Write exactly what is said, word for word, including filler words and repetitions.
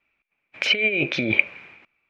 地域